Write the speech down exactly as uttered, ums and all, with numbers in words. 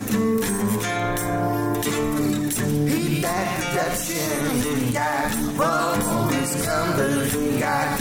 He got production, he got always company, he got